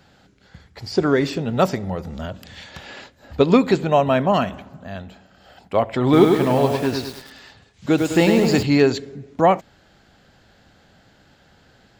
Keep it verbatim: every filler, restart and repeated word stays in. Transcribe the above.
consideration and nothing more than that. But Luke has been on my mind, and Doctor Luke and all of his good things that he has brought